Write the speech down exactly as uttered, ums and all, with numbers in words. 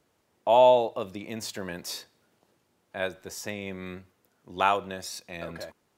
all of the instruments as the same loudness and okay.